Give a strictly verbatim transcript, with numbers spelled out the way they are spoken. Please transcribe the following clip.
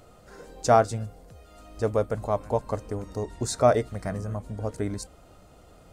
charging जब weapon को आप कॉक करते हो तो उसका एक मैकेनिज्म आपको बहुत रियलिस्टिक